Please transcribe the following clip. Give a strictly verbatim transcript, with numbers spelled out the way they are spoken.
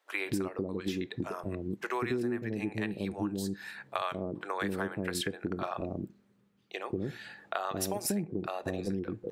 creates a lot of Google Sheet um, tutorials and everything, and he wants uh, to know if I'm interested in um, you know, um, sponsoring uh, the newsletter.